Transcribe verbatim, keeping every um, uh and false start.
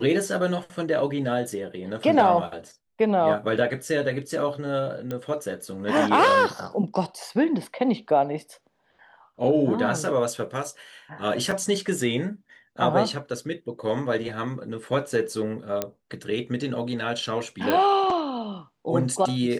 redest aber noch von der Originalserie, ne, von Genau, damals. genau. Ja, weil da gibt's ja, da gibt's ja auch eine, eine Fortsetzung, ne, die, ähm, Ach, um Gottes Willen, das kenne ich gar nicht. oh, da hast du Ah, aber was verpasst. Äh, ich habe es nicht gesehen, aber ich aha. habe das mitbekommen, weil die haben eine Fortsetzung äh, gedreht mit den Originalschauspielern. Oh, um Und die,